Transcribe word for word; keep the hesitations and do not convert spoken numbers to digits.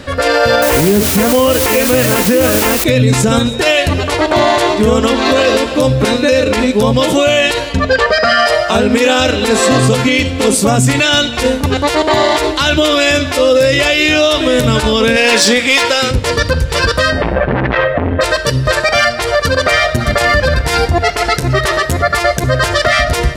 Y ese amor que me nació en aquel instante, yo no puedo comprender ni cómo fue. Al mirarle sus ojitos fascinantes, al momento de ella yo me enamoré, chiquita.